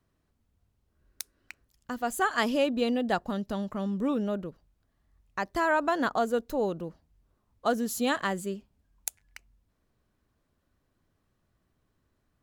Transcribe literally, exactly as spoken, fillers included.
Afasa ahaebien no da kɔntɔnkrɔn-bruu no do. Ataraba na ɔdze too do. Ɔdze sua adze.